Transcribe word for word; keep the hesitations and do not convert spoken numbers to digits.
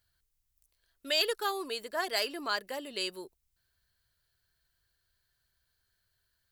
మేలుకావు మీదుగా రైలు మార్గాలు లేవు.